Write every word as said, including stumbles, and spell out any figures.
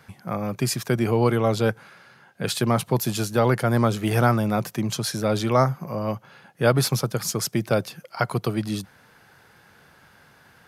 A ty si vtedy hovorila, že ešte máš pocit, že zďaleka nemáš vyhrané nad tým, čo si zažila. Ja by som sa ťa chcel spýtať, ako to vidíš?